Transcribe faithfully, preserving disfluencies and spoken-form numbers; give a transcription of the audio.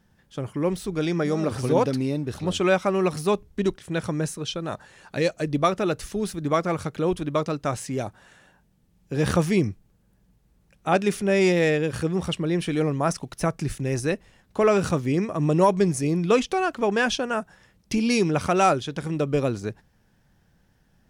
שאנחנו לא מסוגלים היום לחזות, כמו שלא יכולנו לחזות בדיוק לפני חמש עשרה שנה. דיברת על הדפוס ודיברת על החקלאות ודיברת על תעשייה. רכבים. עד לפני רכבים חשמליים של אילון מאסק, או קצת לפני זה, כל הרכבים, המנוע בנזין, לא השתנה כבר מאה שנה. טילים לחלל, שתכף נדבר על זה.